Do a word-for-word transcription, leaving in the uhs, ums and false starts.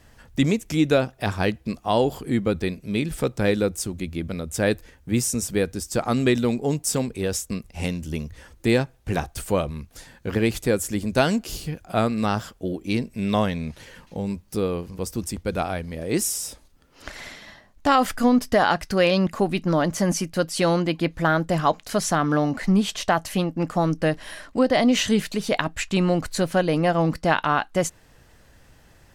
Die Mitglieder erhalten auch über den Mailverteiler zu gegebener Zeit Wissenswertes zur Anmeldung und zum ersten Handling der Plattform. Recht herzlichen Dank äh, nach O E neun. Und äh, was tut sich bei der A M R S? Da aufgrund der aktuellen Covid neunzehn Situation die geplante Hauptversammlung nicht stattfinden konnte, wurde eine schriftliche Abstimmung zur Verlängerung der A- des